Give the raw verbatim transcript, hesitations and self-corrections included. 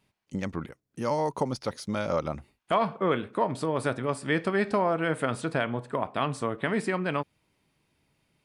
Inga problem. Jag kommer strax med ölen. Ja, öl, kom så sätter vi oss. Vi tar, vi tar fönstret här mot gatan så kan vi se om det är något